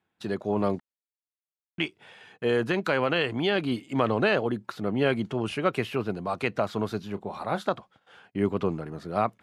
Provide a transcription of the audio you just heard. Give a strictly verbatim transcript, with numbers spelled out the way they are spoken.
で江南、えー、前回はね宮城今のねオリックスの宮城投手が決勝戦で負けた、その雪辱を晴らしたということになりますが、